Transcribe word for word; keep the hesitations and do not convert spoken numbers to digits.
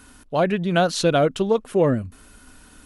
Why did you not set out to look for him?